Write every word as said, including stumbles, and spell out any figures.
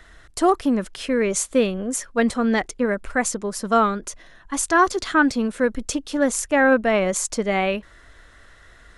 Talking of curious things, went on that irrepressible savant, I started hunting for a particular scarabaeus today.